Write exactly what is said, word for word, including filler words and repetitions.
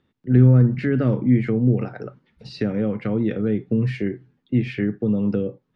刘安知道豫州牧来了，想要找野味攻食，一时不能得。